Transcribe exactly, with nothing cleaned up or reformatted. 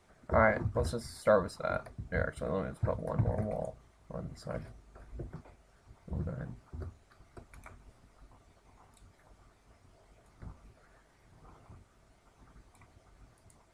Alright, let's just start with that. Here, actually, let me just put one more wall on the side. We'll go ahead.